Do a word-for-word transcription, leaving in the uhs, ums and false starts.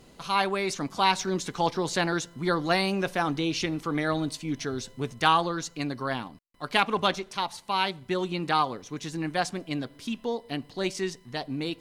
highways, from classrooms to cultural centers, we are laying the foundation for Maryland's futures with dollars in the ground. Our capital budget tops five billion dollars, which is an investment in the people and places that make